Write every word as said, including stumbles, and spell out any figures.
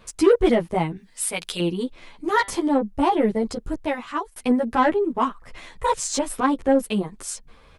"Stupid of them," said Katy, "not to know better than to put their house in the garden walk. That's just like those ants."